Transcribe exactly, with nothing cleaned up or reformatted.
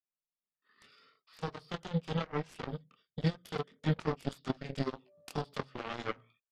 For the second generation, YouTube introduced the video poster flyer.